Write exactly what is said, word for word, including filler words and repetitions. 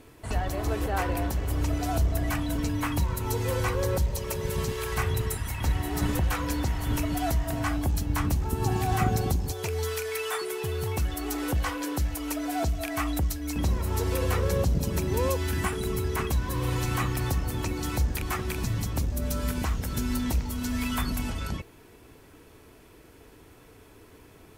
जा रहे हैं बट जा रहे हैं।